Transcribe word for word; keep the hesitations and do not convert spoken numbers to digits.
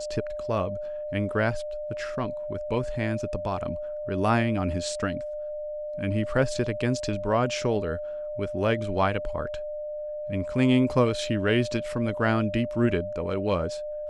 tipped club and grasped the trunk with both hands at the bottom, relying on his strength, and he pressed it against his broad shoulder with legs wide apart. And clinging close, he raised it from the ground, deep-rooted though it was,